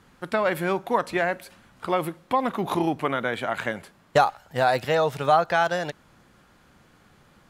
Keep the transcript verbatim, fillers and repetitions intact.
Vertel even heel kort. Jij hebt, geloof ik, pannenkoek geroepen naar deze agent. Ja, ja ik reed over de Waalkade en